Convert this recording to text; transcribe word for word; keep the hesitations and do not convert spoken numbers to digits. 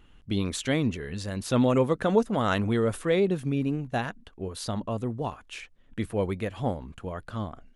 Being strangers and somewhat overcome with wine, we are afraid of meeting that or some other watch before we get home to our khan.